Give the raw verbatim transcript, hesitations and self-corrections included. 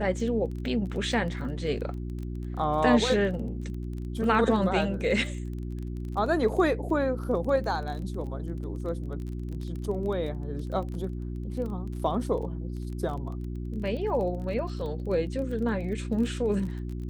赛，其实我并不擅长这个，啊、但是拉壮丁给。啊，那你会会很会打篮球吗？就比如说什么，你是中卫还是啊？不是，你是好像防守还是这样吗？没有，没有很会，就是那鱼虫术的